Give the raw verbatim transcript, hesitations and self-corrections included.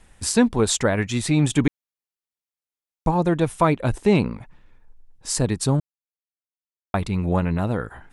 The simplest strategy seems to be bother to fight a thing, set its own fighting one another.